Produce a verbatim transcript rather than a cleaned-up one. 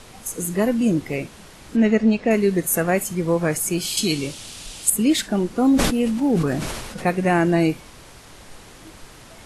с горбинкой. Наверняка любит совать его во все щели. Слишком тонкие губы, когда она их